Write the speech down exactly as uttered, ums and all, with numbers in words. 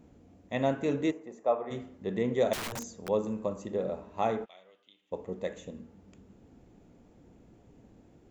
And until this discovery, the danger islands wasn't considered a high priority for protection.